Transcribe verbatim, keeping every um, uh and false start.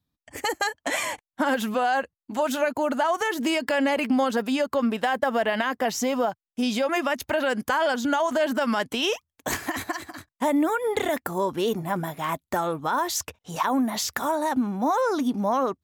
És ver, vos recordeu del dia que en Eric mos havia convidat a berenar a casa seva i jo m'hi vaig presentar a les nou des de matí? En un racó ben amagat del bosc hi ha una escola molt i molt